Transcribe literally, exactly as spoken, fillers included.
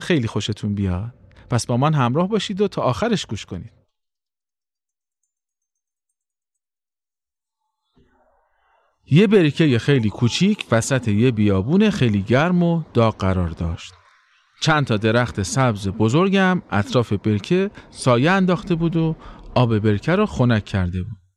خیلی خوشتون بیاد. پس با من همراه باشید و تا آخرش گوش کنید. یه بریکه خیلی کوچیک وسط یه بیابون خیلی گرم و داغ قرار داشت. چند تا درخت سبز بزرگم اطراف برکه سایه انداخته بود و آب برکه رو خنک کرده بود.